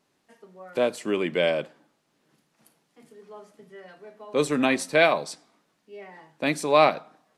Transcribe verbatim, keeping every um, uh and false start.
That's the worst. That's really bad. That's what he loves to do. Rip over. Those are nice towels. Yeah. Thanks a lot.